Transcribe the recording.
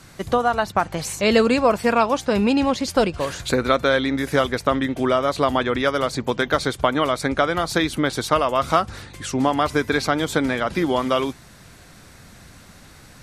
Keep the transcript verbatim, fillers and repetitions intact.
de todas las partes. El Euribor cierra agosto en mínimos históricos. Se trata del índice al que están vinculadas la mayoría de las hipotecas españolas. Encadena seis meses a la baja y suma más de tres años en negativo. Andaluz